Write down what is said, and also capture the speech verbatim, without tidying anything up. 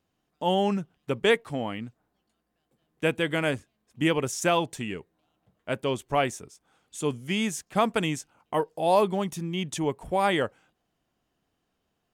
own the Bitcoin that they're going to be able to sell to you at those prices. So these companies are all going to need to acquire